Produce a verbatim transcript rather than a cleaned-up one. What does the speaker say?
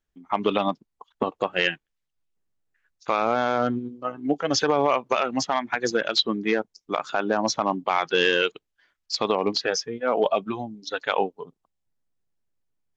الحمد لله انا اخترتها يعني. فممكن اسيبها بقى, بقى مثلا حاجه زي ألسن ديت، لا خليها مثلا بعد اقتصاد وعلوم سياسيه، وقبلهم ذكاء.